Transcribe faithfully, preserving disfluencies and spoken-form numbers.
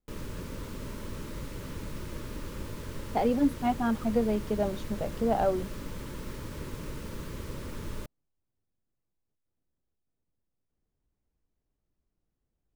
تقريبا سمعت عن حاجة زي كده، مش متأكدة قوي.